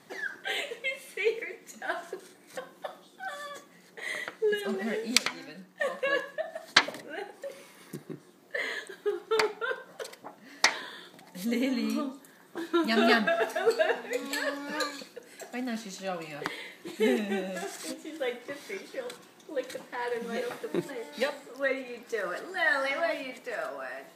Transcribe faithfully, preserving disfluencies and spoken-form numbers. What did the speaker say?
You see your toe. It's on her ear even. Lily. Yum yum. Right now she's showing us. She's like Tiffy. She'll lick the pattern right off the plate. Yep. What are you doing? Lily, what are you doing?